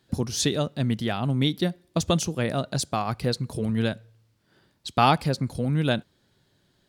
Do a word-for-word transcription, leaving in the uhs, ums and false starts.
Produceret af Mediano Media og sponsoreret af Sparekassen Kronjylland. Sparekassen Kronjylland